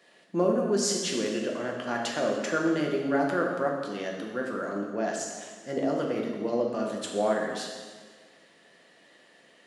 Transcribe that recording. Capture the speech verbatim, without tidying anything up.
Mona was situated on a plateau terminating rather abruptly at the river on the west and elevated well above its waters.